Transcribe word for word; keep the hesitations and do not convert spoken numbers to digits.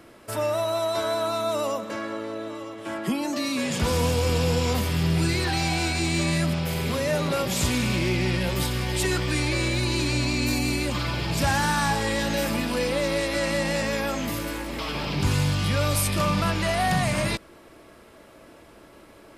In these world we live, where love seems to be dying everywhere. Just call my name.